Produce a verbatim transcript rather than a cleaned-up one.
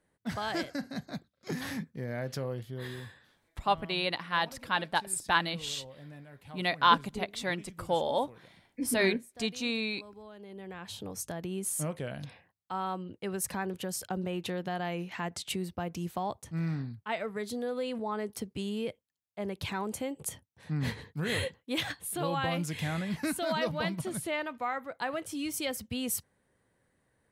but yeah, I totally feel you. Property, and it had kind of that Spanish, you know, architecture and decor. So did you global and international studies? Okay. Um, it was kind of just a major that I had to choose by default. Mm. I originally wanted to be an accountant. Mm. Really? Yeah. So Low I buns accounting. So I went to Santa Barbara. I went to U C S B